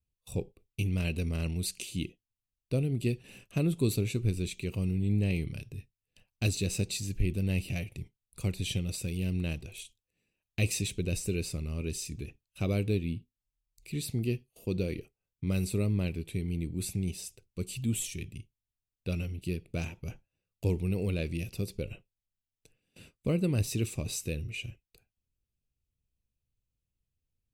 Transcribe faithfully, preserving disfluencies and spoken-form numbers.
خب این مرد مرموز کیه؟ دانا میگه هنوز گزارش پزشکی قانونی نیومده. از جسد چیزی پیدا نکردیم. کارت شناسایی هم نداشت. عکسش به دست رسانه ها رسیده. خبر داری؟ کریس میگه خدایا، منظورم مرد توی مینیبوس نیست. با کی دوست شدی؟ دانا میگه به به، قربون اولویتات برم. وارد مسیر فاستر میشن.